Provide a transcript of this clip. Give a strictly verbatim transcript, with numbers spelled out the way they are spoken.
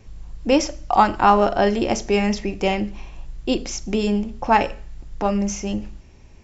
based on our early experience with them it's been quite promising